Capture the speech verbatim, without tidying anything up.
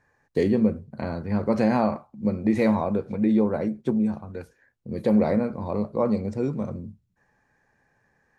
chỉ cho mình, à, thì họ có thể họ mình đi theo họ được, mình đi vô rẫy chung với họ được. Mà trong rẫy nó họ có những cái thứ mà